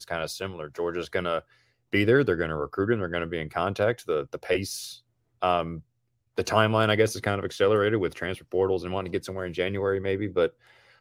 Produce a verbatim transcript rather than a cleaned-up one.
kind of similar. Georgia's going to be there. They're going to recruit him. They're going to be in contact. The the pace, um, the timeline, I guess, is kind of accelerated with transfer portals and wanting to get somewhere in January maybe. But